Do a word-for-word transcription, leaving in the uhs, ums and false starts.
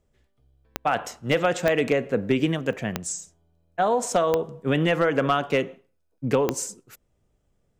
But never try to get the beginning of the trends. Also, whenever the market goes